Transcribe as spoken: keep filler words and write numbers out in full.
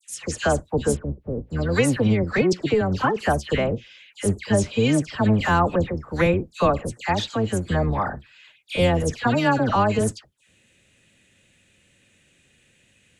successful business person. And the reason he agreed to be on the podcast today is because he's coming out with a great book. It's actually his memoir. And it's coming out in August.